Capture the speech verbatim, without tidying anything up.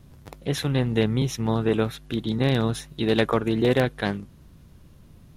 Es un endemismo de los Pirineos y de la cordillera Cantábrica.